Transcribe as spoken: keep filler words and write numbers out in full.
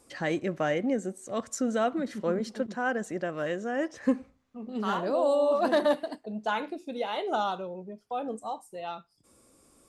Hi, ihr beiden, ihr sitzt auch zusammen. Ich freue mich total, dass ihr dabei seid. Hallo. Und danke für die Einladung. Wir freuen uns auch sehr.